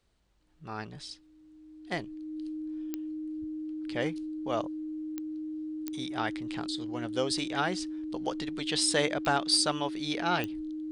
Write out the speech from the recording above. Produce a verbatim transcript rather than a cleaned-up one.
minus n. Okay, well, E I can cancel one of those E I's, but what did we just say about sum of E I?